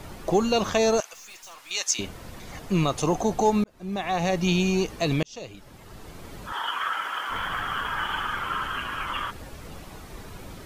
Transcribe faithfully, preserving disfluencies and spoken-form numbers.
كل الخير في تربيته. نترككم مع هذه المشاهد.